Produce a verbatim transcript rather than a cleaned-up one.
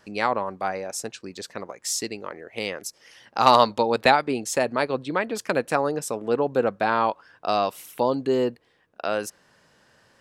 out on by essentially just kind of like sitting on your hands. Um, but with that being said, Michael, do you mind just kind of telling us a little bit about uh, funded uh,